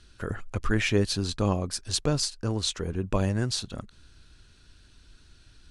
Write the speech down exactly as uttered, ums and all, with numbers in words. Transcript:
appreciates his dogs is best illustrated by an incident.